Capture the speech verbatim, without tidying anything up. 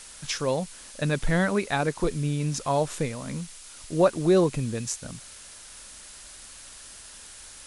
natural, and apparently adequate means all failing, what will convince them?